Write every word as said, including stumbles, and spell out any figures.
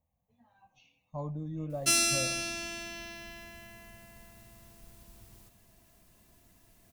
How do you like her?